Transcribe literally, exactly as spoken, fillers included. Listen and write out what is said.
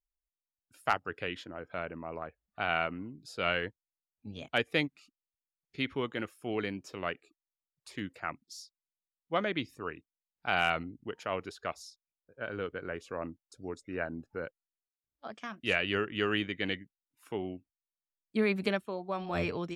fabrication I've heard in my life. Um, so yeah, I think people are going to fall into like two camps, well, maybe three, um, which I'll discuss a little bit later on towards the end. But what camp? Yeah, you're you're either going to fall. You're either going to fall one way or the